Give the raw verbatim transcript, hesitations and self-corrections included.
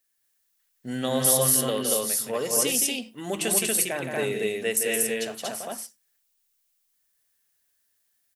no son, son los, los mejores. mejores. Sí, sí, muchos, muchos sí pecan de, de, de ser chafas.